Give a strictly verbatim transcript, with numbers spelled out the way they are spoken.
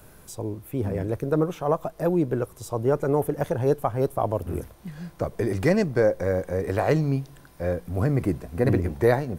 يحصل فيها يعني، لكن ده ملوش علاقه قوي بالاقتصاديات لانه في الاخر هيدفع هيدفع برضه يعني. طب الجانب العلمي مهم جدا، الجانب الابداعي